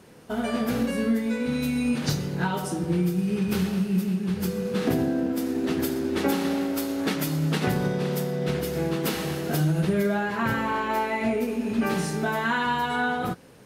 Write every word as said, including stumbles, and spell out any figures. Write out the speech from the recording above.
Reach out to me. Other eyes smile.